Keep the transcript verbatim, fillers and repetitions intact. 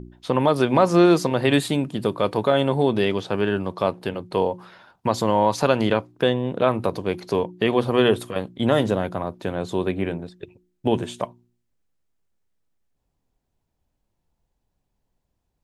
そのまず、まず、そのヘルシンキとか都会の方で英語喋れるのかっていうのと、まあその、さらにラッペンランタとか行くと、英語喋れる人がいないんじゃないかなっていうのは予想できるんですけど、どうでした？